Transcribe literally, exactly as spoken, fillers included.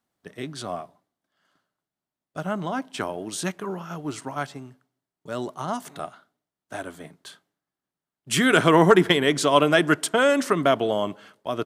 to exile. But unlike Joel, Zechariah was writing well after that event. Judah had already been exiled and they'd returned from Babylon by the